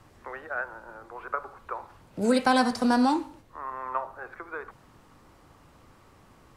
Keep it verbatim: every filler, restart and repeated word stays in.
Oui, Anne, euh, bon, j'ai pas beaucoup de temps. Vous voulez parler à votre maman? mmh, Non, est-ce que vous avez...